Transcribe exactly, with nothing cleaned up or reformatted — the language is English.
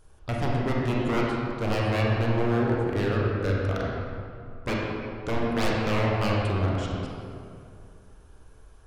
I think it would be good to have one number of air at that time, but don't quite know how to manage it.